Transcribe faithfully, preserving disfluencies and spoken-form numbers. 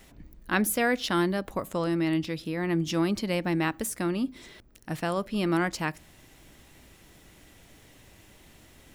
I'm Sarah Chanda, Portfolio Manager here, and I'm joined today by Matt Bisconi, a fellow P M on our tax.